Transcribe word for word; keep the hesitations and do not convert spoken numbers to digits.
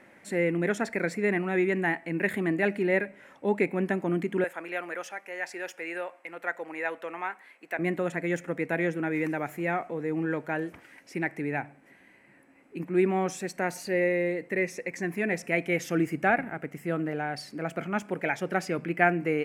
eh, numerosas que residen en una vivienda en régimen de alquiler o que cuentan con un título de familia numerosa que haya sido expedido en otra comunidad autónoma, y también todos aquellos propietarios de una vivienda vacía o de un local sin actividad. Incluimos estas eh, tres exenciones que hay que solicitar a petición de las, de las personas, porque las otras se aplican de